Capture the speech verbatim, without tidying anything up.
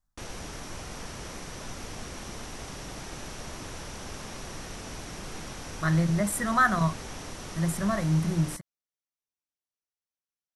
Ma le- l'essere umano, l'essere umano è intrinseco.